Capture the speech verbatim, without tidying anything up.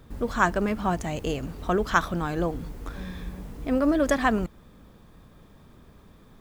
ลูกค้าก็ไม่พอใจเอมเพราะลูกค้าเขาน้อยลงเอมก็ไม่รู้จะทำ